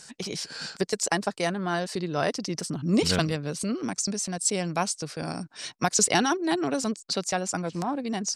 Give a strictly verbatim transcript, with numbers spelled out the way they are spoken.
Ich, ich würde jetzt einfach gerne mal für die Leute, die das noch nicht ja. von dir wissen, magst du ein bisschen erzählen, was du für, magst du es Ehrenamt nennen oder sonst soziales Engagement oder wie nennst du